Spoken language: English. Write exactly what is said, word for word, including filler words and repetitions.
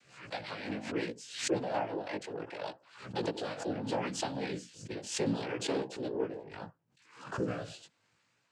similar network, but the platforms are in some ways similar to Twitter, Crest,